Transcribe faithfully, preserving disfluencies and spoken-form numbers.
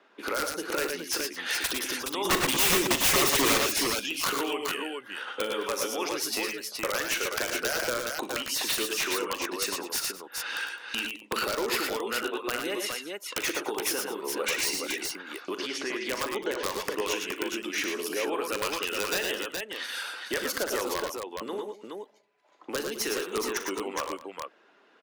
прекрасных родителей. То есть много причин, кроме возможности раньше когда-то купить все, до чего я могу дотянуться. И по-хорошему надо бы понять, а что такого ценного в вашей семье? Вот если я могу дать вам продолжение предыдущего разговора, домашнее задание, я бы сказал вам, ну, возьмите ручку и бумагу.